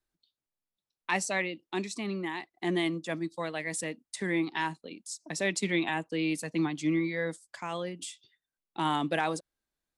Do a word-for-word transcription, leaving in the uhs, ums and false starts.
I started understanding that, and then jumping forward, like I said, tutoring athletes. I started tutoring athletes, I think my junior year of college, um, but I was